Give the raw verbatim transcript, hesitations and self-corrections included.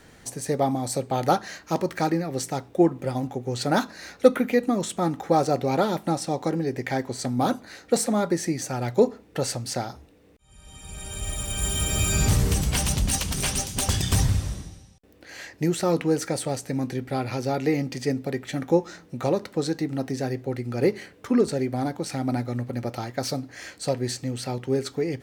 स्वास्थ्य सेवामा असर पार्दा आपतकालीन अवस्था कोड ब्राउनको घोषणा र क्रिकेटमा उस्मान ख्वाजाद्वारा आफ्ना सहकर्मीले देखाएको सम्मान र समावेशी इशाराको प्रशंसा। न्यू साउथ वेल्सका स्वास्थ्य मन्त्री ब्राड हजारले एन्टिजेन परीक्षणको गलत पोजिटिभ नतिजा रिपोर्टिङ गरे ठूलो जरिवानाको सामना गर्नुपर्ने बताएका छन्। Service new south वेल्सको